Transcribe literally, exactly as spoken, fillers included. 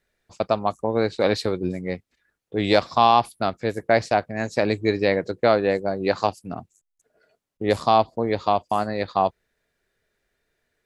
फतह मक्का को इसको अलग से बदल देंगे, तो यखाफना, फिर का साकिन से अलग गिर जाएगा तो क्या हो जाएगा, यखाफना, यखाफ यखाफान यखाफ